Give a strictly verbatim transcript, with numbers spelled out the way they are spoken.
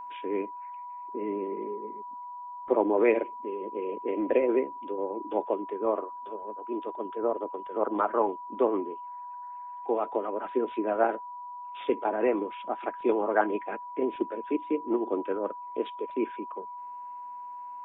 eh, eh, promover eh, eh, en breve do, do contedor, do, do quinto contedor, do contedor marrón, donde coa colaboración cidadá separaremos a fracción orgánica en superficie nun contedor específico